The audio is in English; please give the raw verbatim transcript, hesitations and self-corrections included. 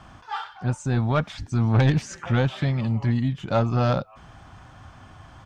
As they watched the waves crashing into each other,